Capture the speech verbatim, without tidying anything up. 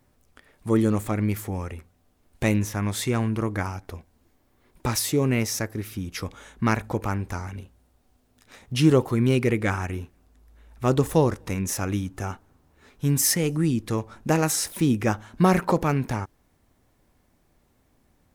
Vogliono farmi fuori, pensano sia un drogato. Passione e sacrificio, Marco Pantani. Giro coi miei gregari, vado forte in salita, inseguito dalla sfiga, Marco Pantani.